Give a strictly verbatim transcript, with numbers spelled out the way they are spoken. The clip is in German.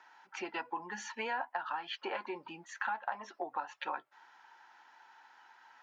Offizier der Bundeswehr erreichte er den Dienstgrad eines Oberstleutnants.